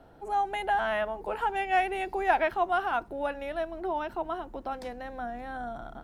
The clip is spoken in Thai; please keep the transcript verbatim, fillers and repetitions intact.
เศร้าไม่ได้มึงกูทำยังไงดีกูอยากให้เขามาหากูวันนี้เลยมึงโทรให้เขามาหากูตอนเย็นได้ไหมอ่ะ